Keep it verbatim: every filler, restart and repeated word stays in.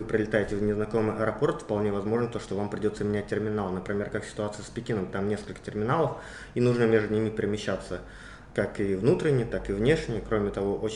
Вы прилетаете в незнакомый аэропорт, вполне возможно, то, что вам придется менять терминал. Например, как ситуация с Пекином, там несколько терминалов, и нужно между ними перемещаться, как и внутренне, так и внешне. Кроме того, очень